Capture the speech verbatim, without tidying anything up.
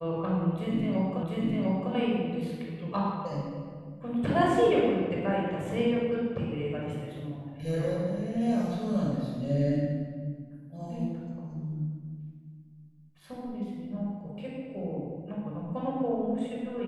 あの、全然わか全然若いんですけど、あ、この正しい力って書いた正力っていう映画でしたよ、その映画は。へえ、あ、そうなんですね。あー、え、うん、そうですね、なんか結構、なんかなかなか面白い